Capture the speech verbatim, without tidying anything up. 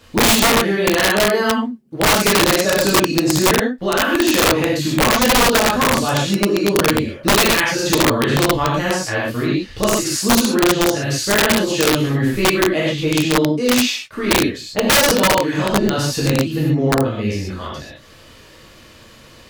We start hearing an ad right now? Want to get the next episode even sooner? Well, after the show, head to marshmallow.com slash legal eagle radio. You'll get access to our original podcast ad-free, plus exclusive originals and experimental shows from your favorite educational-ish creators. And best of all, you're helping us to make even more amazing content.